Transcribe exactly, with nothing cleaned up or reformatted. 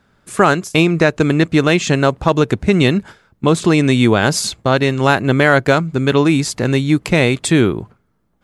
fronts aimed at the manipulation of public opinion, mostly in the U S, but in Latin America, the Middle East, and the U K too.